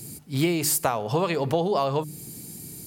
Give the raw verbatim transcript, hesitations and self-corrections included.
jej stav. Hovorí o Bohu, ale hovorí